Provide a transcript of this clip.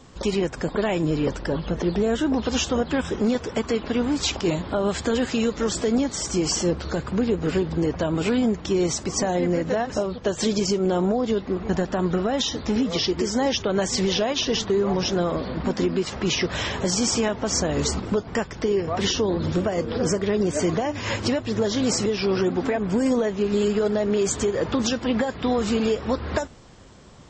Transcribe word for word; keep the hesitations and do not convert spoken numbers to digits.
Редко, крайне редко потребляю рыбу, потому что, во-первых, нет этой привычки, а во-вторых, ее просто нет здесь, как были бы рыбные там рынки специальные, да, в Средиземноморье, когда там бываешь, ты видишь, и ты знаешь, что она свежайшая, что ее можно употребить в пищу. А здесь я опасаюсь. Вот как ты пришел, бывает, за границей, да, тебе предложили свежую рыбу, прям выловили ее на месте, тут же приготовили, вот так.